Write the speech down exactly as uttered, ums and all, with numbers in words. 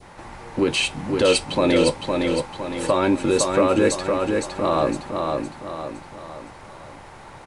which, which does plenty, does plenty, does plenty fine for this project. project, project. Um, um, um,